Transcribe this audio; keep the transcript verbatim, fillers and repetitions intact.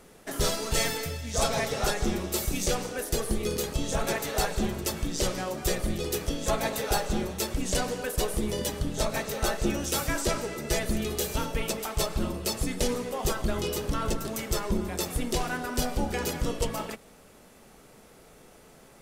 Essa mulher que joga de ladinho, que joga o pescocinho, que joga de ladinho, que joga o pezinho, joga de ladinho, que joga o pescocinho, joga de ladinho, joga, joga o pezinho, lá vem o pagodão, segura o porradão, maluco e maluca, simbora na muvuca, não toma brincadeira.